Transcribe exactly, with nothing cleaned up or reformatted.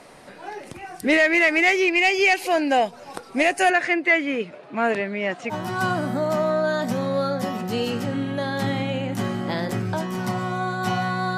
Mira, mira, mira allí, mira allí al fondo. Mira toda la gente allí. Madre mía, chicos.